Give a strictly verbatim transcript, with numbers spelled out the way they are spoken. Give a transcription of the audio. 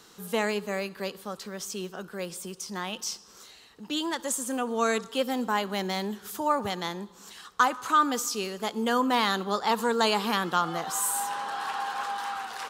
Very, very grateful to receive a Gracie tonight. Being that this is an award given by women for women, I promise you that no man will ever lay a hand on this.